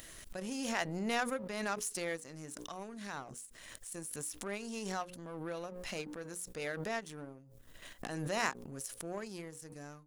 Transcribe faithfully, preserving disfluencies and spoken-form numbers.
But he had never been upstairs in his own house since the spring he helped Marilla paper the spare bedroom, and that was four years ago.